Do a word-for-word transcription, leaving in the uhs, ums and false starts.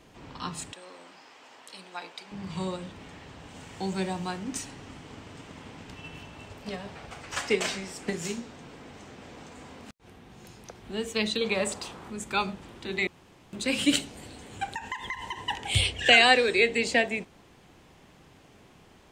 after inviting her over a month. Yeah, still she's busy. The special guest who's come today. Checking. तैयार हो रही है दिशा दी.